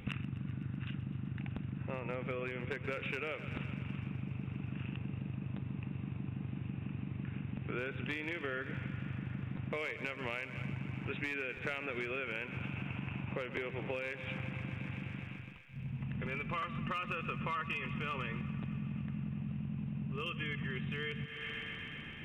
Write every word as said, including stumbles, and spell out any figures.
I don't know if it'll even pick that shit up. This be Newburgh. Oh wait, never mind. This be the town that we live in. Quite a beautiful place. I'm in the process of parking and filming. Little dude grew serious.